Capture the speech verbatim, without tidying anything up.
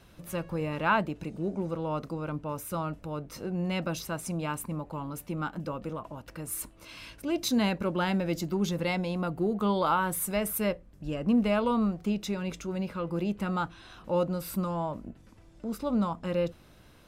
koja radi pri Google vrlo odgovoran posao pod ne baš sasvim jasnim okolnostima dobila otkaz. Slične probleme već duže vreme ima Google, a sve se jednim delom tiče onih čuvenih algoritama, odnosno uslovno rečeno